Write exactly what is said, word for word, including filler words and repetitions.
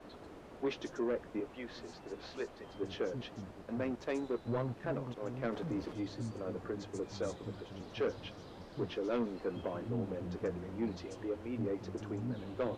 wish to correct the abuses that have slipped into the Church, and maintain that one cannot, on account of these abuses, deny the principle itself of the Christian Church, which alone can bind all men together in unity and be a mediator between men and God.